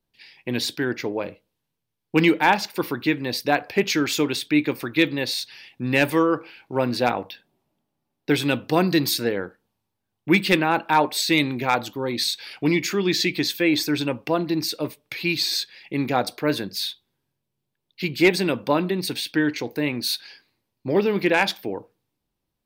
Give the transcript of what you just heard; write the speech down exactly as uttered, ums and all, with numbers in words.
in a spiritual way. When you ask for forgiveness, that pitcher, so to speak, of forgiveness never runs out. There's an abundance there. We cannot out-sin God's grace. When you truly seek His face, there's an abundance of peace in God's presence. He gives an abundance of spiritual things, more than we could ask for.